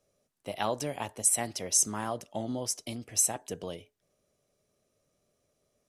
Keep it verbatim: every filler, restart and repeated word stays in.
The elder at the center smiled almost imperceptibly.